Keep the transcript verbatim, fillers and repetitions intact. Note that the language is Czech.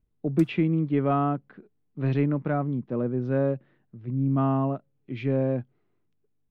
obyčejný divák veřejnoprávní televize vnímal, že